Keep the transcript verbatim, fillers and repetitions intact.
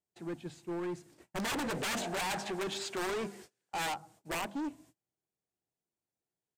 to riches stories. And maybe the best rags to riches story, uh, Rocky.